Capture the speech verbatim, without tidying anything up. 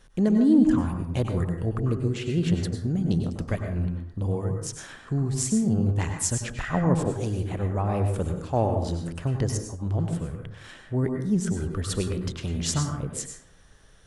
In the meantime, Edward opened negotiations with many of the Breton lords, who, seeing that such powerful aid had arrived for the cause of the Countess of Montfort, were easily persuaded to change sides.